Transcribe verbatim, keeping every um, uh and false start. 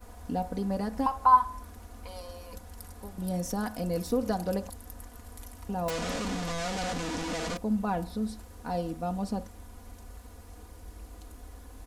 La primera etapa eh, comienza en el sur dándole la hora de la con balsos. Ahí vamos a